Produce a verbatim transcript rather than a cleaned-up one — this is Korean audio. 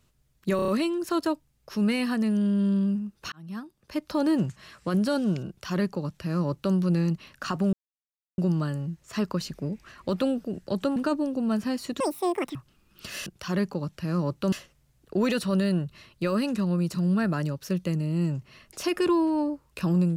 여행 서적 구매하는 방향? 패턴은 완전 다를 것 같아요. 어떤 분은 가본 곳만 살 것이고 어떤 어떤 가본 곳만 살 수도 있을 것 같아요. 다를 것 같아요. 어떤 오히려 저는 여행 경험이 정말 많이 없을 때는 책으로 겪는